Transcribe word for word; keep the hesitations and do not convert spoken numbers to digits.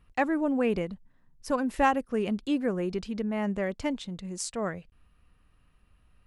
Everyone waited, so emphatically and eagerly did he demand their attention to his story.